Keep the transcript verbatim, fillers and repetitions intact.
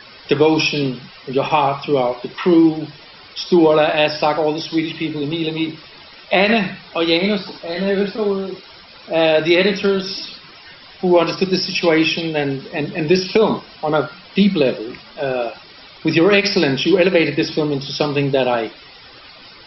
devotion of your heart throughout. The crew, Sturla, Asak, all the Swedish people, Emil, Emil, Anna og Janus, Anna Østerud, uh, the editors who understood the situation, and, and, and this film on a deep level. Uh, with your excellence, you elevated this film into something that I